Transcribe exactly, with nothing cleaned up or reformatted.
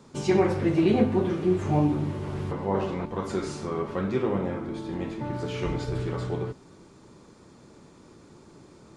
Систему распределения по другим фондам. Важный процесс фондирования, то есть иметь какие-то защищенные статьи расходов.